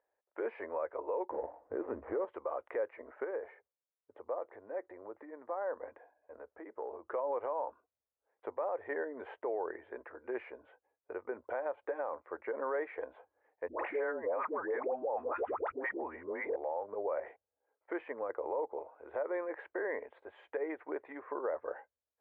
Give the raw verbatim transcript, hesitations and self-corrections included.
Fishing like a local isn't just about catching fish. It's about connecting with the environment and the people who call it home. It's about hearing the stories and traditions that have been passed down for generations and sharing unforgettable moments with people you meet along the way. Fishing like a local is having an experience that stays with you forever.